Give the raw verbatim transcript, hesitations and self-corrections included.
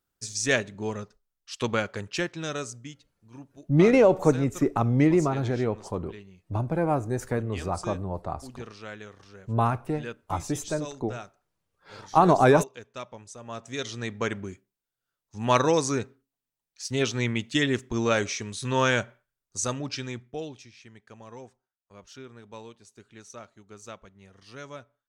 взять город, чтобы окончательно разбить группу. Milí obchodníci a milí manažeri obchodu, mám pre vás dneska jednu základnú otázku. Máte asistentku? Áno, a ja... этапом самоотверженной борьбы. В морозы, снежные метели в пылающем зное, замученные полчищами комаров в обширных болотистых лесах юго-западнее Ржева,